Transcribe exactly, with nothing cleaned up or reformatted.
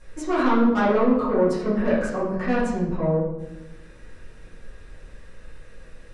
These were hung by long cords from hooks on the curtain pole.